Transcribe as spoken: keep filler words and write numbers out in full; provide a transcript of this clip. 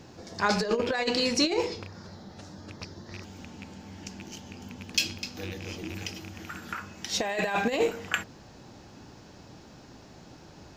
आप ज़रूर ट्राई कीजिए। शायद आपने